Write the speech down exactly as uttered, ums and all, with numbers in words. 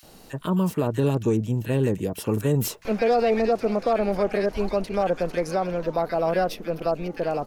Am aflat de la doi dintre elevii absolvenți. În perioada imediat următoare mă voi pregăti în continuare pentru examenul de bacalaureat și pentru admiterea la